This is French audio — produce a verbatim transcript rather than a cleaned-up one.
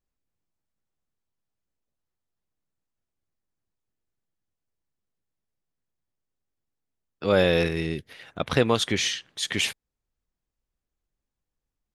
Ouais. et Après, moi, ce que je, ce que je